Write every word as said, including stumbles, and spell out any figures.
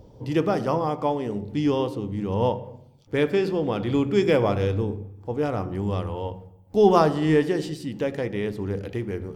ဒီတစ်ပတ်ရောင်းအားကောင်းရင်ပြီးရောဆိုပြီးတော့ဘယ် Facebook မှာဒီလိုတွေ့ခဲ့ပါတယ်လို့ဖော်ပြတာမျိုးကတော့ကိုယ်ပါရည်ရချက်ရှိရှိတိုက်ခိုက်တယ်ဆိုတဲ့အဓိပ္ပာယ်မျိုး